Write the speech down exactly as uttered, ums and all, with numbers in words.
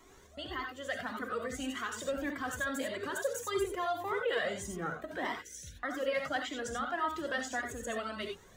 Any packages that come from overseas has to go through customs, and the customs place in California is not the best. Our Zodiac collection has not been off to the best start since I went on vacation.